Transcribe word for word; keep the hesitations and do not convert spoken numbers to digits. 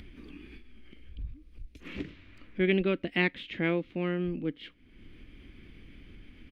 We're going to go with the Axe Trail form, which